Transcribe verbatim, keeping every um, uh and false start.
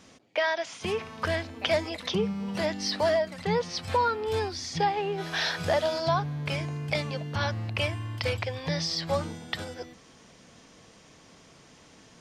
Got a secret, can you keep it? Swear this one you'll save. Better lock it in your pocket, taking this one to the